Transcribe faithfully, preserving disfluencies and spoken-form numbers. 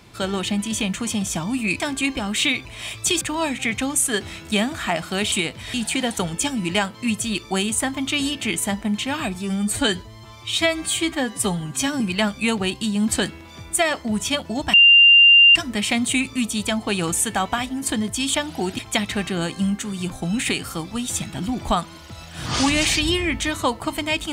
和洛杉矶县出现小雨。气象局表示，其周二至周四沿海和雪地区的总降雨量预计为三分之一至三分之二英寸，山区的总降雨量约为一英寸。在五千五百上的山区，预计将会有四到八英寸的积山谷地，驾车者应注意洪水和危险的路况。五月十一日之后 ，COVID 十九